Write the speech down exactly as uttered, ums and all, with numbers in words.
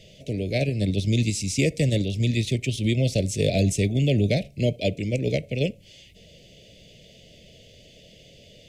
lugar en el dos mil diecisiete, en el dos mil dieciocho subimos al, al segundo lugar, no, al primer lugar, perdón.